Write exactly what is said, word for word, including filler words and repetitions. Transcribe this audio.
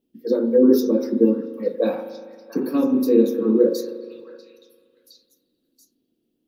because I'm nervous about your ability to pay it back, to compensate us for the risk.